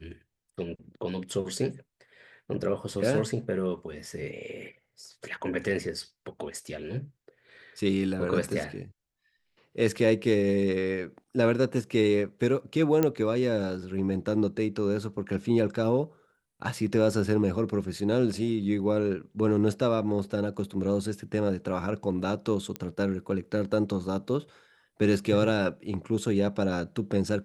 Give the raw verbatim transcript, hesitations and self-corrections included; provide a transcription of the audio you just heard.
con, con outsourcing, con trabajos ¿Ya? outsourcing, pero pues eh, la competencia es un poco bestial, ¿no? Un Sí, la poco verdad es bestial. que es que hay que, la verdad es que, pero qué bueno que vayas reinventándote y todo eso, porque al fin y al cabo, así te vas a hacer mejor profesional. Sí, yo igual, bueno, no estábamos tan acostumbrados a este tema de trabajar con datos o tratar de recolectar tantos datos, pero es que Ujú. ahora incluso ya para tú pensar